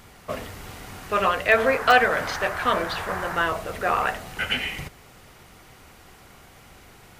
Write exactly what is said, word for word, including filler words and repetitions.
but on every utterance that comes from the mouth of God.